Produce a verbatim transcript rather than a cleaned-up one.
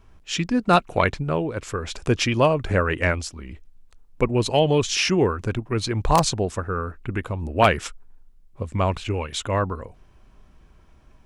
She did not quite know at first that she loved Harry Annesley, but was almost sure that it was impossible for her to become the wife of Mountjoy Scarborough.